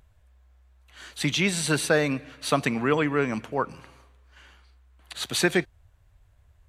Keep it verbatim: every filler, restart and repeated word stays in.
See, Jesus is saying something really, really important. Specific